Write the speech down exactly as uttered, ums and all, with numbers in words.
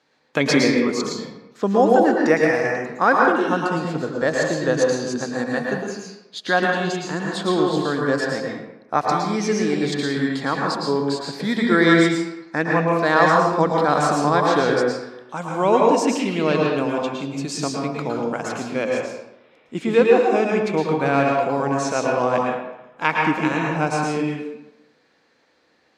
Thanks again for listening. For more than a decade, I've been hunting for the best investors and their methods, strategies, and tools for investing. After years in the industry, countless books, a few degrees, and one thousand podcasts and live shows, I've rolled this accumulated knowledge into something called Rask Invest. If you've ever heard me talk about a core and a satellite, active and passive,